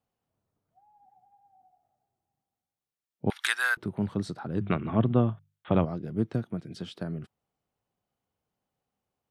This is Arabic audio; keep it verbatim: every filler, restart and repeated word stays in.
وبكده تكون خلصت حلقتنا النهاردة، فلو عجبتك ما تنساش تعمل